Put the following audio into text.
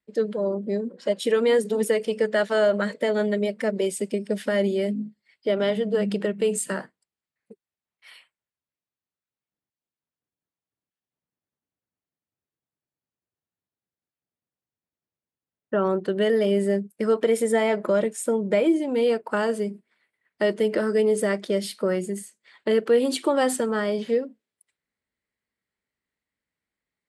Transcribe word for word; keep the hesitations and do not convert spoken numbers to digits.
Muito bom, viu? Já tirou minhas dúvidas aqui que eu tava martelando na minha cabeça o que que eu faria. Já me ajudou aqui para pensar. Pronto, beleza. Eu vou precisar ir agora, que são dez e meia quase. Aí eu tenho que organizar aqui as coisas. Mas depois a gente conversa mais, viu?